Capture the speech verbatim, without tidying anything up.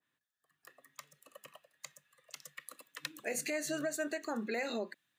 Es que eso es bastante complejo.